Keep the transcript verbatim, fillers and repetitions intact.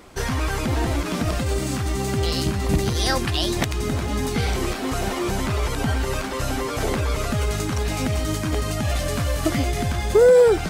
Okay, okay. Okay. Woo!